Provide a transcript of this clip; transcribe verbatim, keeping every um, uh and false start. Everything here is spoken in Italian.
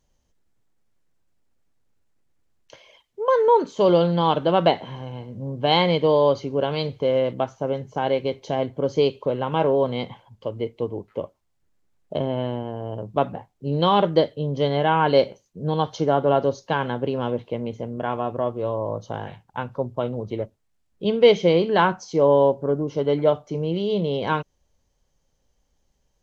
Ma non solo il nord, vabbè, eh, in Veneto sicuramente basta pensare che c'è il Prosecco e l'Amarone, ti ho detto tutto. Eh, vabbè, il nord in generale, non ho citato la Toscana prima perché mi sembrava proprio, cioè, anche un po' inutile. Invece il Lazio produce degli ottimi vini,